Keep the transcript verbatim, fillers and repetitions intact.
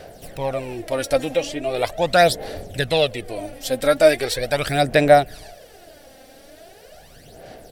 por, por estatutos, sino de las cuotas de todo tipo. Se trata de que el secretario general tenga